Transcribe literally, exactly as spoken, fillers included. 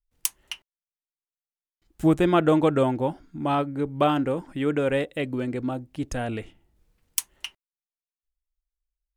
Puothe madongo dongo mag bando yudore e gwenge mag Kitale.